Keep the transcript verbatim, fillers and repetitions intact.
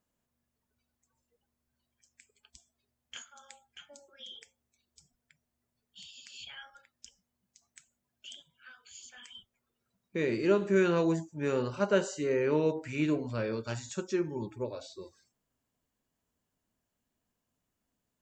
complete shouting outside. 예, 이런 표현 하고 싶으면 하다시예요, 비동사예요. 다시 첫 질문으로 돌아갔어.